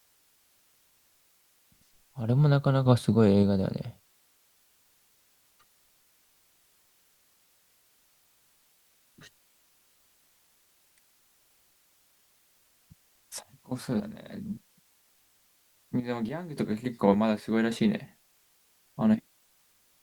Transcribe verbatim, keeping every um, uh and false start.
あれもなかなかすごい映画だよね。最高そうだね。でもギャングとか結構まだすごいらしいね。あの、